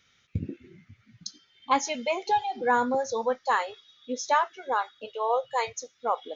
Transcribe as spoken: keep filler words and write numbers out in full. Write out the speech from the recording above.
As you build on your grammars over time, you start to run into all kinds of problems.